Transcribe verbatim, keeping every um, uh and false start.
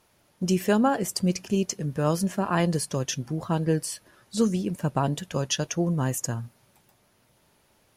Die Firma ist Mitglied im Börsenverein des deutschen Buchhandels sowie im Verband Deutscher Tonmeister.